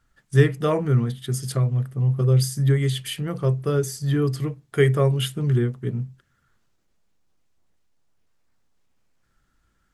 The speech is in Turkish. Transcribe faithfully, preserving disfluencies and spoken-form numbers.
Zevk de almıyorum açıkçası çalmaktan. O kadar stüdyo geçmişim yok. Hatta stüdyoya oturup kayıt almışlığım bile yok benim.